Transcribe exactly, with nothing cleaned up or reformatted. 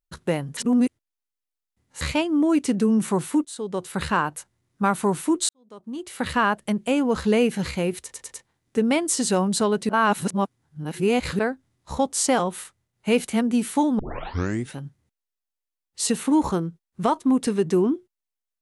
bent. Geen moeite doen voor voedsel dat vergaat, maar voor voedsel dat niet vergaat en eeuwig leven geeft. De mensenzoon zal het u aangeven. God zelf heeft hem die volmacht gegeven. Ze vroegen, wat moeten we doen?